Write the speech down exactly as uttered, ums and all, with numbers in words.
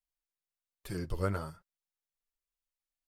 Till Brönner.